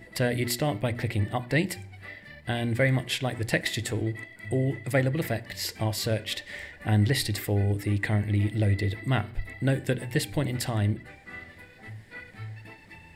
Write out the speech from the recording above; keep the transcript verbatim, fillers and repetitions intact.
Uh, you'd start by clicking Update, and very much like the texture tool, all available effects are searched and listed for the currently loaded map. Note that at this point in time,